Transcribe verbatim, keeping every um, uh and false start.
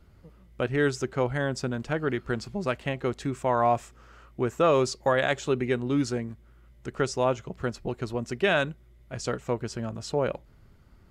But here's the coherence and integrity principles. I can't go too far off with those, or I actually begin losing the Christological principle, because once again, I start focusing on the soil.